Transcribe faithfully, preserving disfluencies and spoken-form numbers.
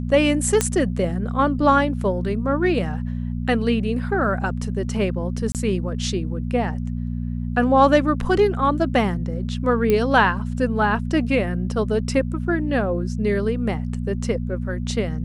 They insisted then on blindfolding Maria and leading her up to the table to see what she would get. And while they were putting on the bandage, Maria laughed and laughed again till the tip of her nose nearly met the tip of her chin.